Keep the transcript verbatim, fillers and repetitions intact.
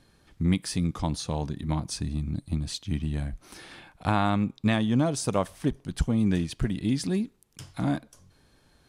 mixing console that you might see in, in a studio. Um, now, you'll notice that I've flipped between these pretty easily. Uh,